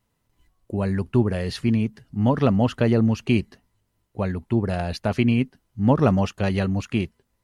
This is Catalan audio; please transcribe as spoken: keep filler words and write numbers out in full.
Quan l'octubre és finit, mor la mosca i el mosquit. Quan l'octubre està finit, mor la mosca i el mosquit.